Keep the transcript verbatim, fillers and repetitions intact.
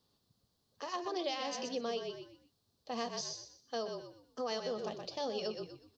I wanted to ask if you might, perhaps, oh, oh, I don't know if I can tell you.